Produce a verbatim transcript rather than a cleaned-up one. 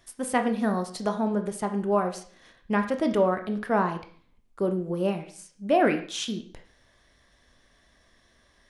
the seven hills to the home of the seven dwarfs, knocked at the door, and cried, "Good wares, very cheap."